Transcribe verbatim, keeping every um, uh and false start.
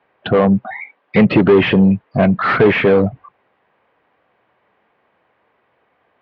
term intubation and trachea